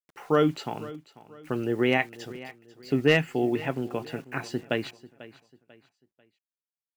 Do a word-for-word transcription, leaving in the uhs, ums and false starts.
proton from the reactant. So therefore we haven't got an acid-base